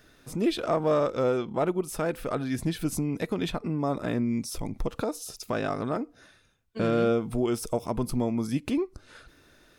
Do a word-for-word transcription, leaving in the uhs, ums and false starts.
Nicht, aber äh, war eine gute Zeit. Für alle, die es nicht wissen, Ecke und ich hatten mal einen Song-Podcast, zwei Jahre lang, mhm. äh, wo es auch ab und zu mal um Musik ging.